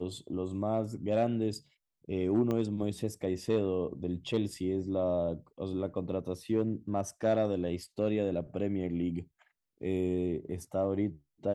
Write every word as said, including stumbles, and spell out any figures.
los, los más grandes. Eh, uno es Moisés Caicedo del Chelsea, es la, o sea, la contratación más cara de la historia de la Premier League. Eh, está ahorita